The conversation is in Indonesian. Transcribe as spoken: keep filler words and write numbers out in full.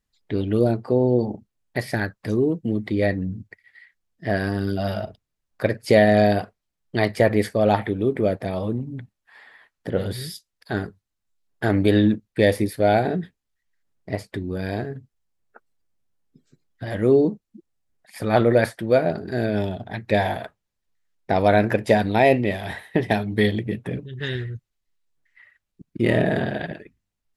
Dulu aku S satu, kemudian eh, kerja ngajar di sekolah dulu dua tahun, terus Mhm. eh, ambil beasiswa S dua, baru setelah lulus S dua eh, ada tawaran kerjaan lain ya, diambil gitu. Mhm. Ya